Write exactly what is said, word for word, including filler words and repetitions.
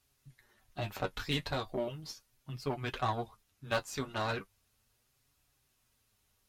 Ein Vertreter Roms und somit auch national